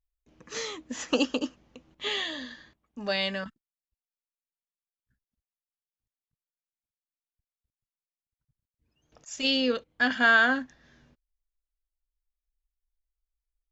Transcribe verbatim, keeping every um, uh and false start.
Sí. Bueno, sí, ajá.